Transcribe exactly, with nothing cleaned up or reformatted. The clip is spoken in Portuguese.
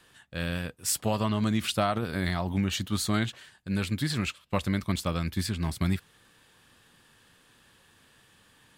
uh, se pode ou não manifestar em algumas situações nas notícias, mas que supostamente quando está a dar notícias não se manifesta.